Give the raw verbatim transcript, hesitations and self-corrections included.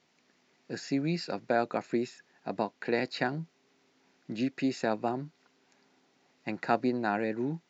a series of biographies about Claire Chiang G P Selvam and Kavignareru